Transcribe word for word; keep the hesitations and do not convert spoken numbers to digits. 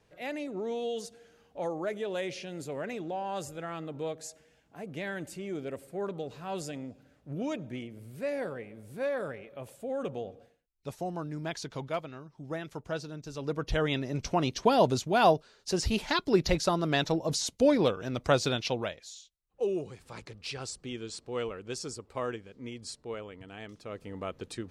Any rules or regulations or any laws that are on the books, I guarantee you that affordable housing would be very, very affordable. The former New Mexico governor, who ran for president as a libertarian in twenty twelve as well, says he happily takes on the mantle of spoiler in the presidential race. Oh, if I could just be the spoiler. This is a party that needs spoiling, and I am talking about the two